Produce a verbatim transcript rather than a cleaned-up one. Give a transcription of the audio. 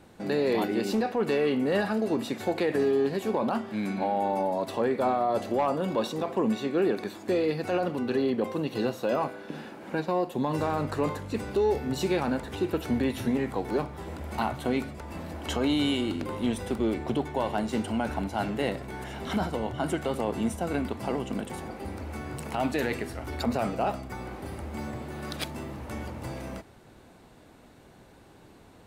네, 많이... 이제 싱가포르 내에 있는 한국 음식 소개를 해주거나 음. 어, 저희가 좋아하는 뭐 싱가포르 음식을 이렇게 소개해달라는 분들이 몇 분이 계셨어요. 그래서 조만간 그런 특집도, 음식에 관한 특집도 준비 중일 거고요. 아, 저희 저희 유튜브 구독과 관심 정말 감사한데 하나 더 한술 떠서 인스타그램도 팔로우 좀 해주세요. 다음 주에 뵙겠습니다. 감사합니다.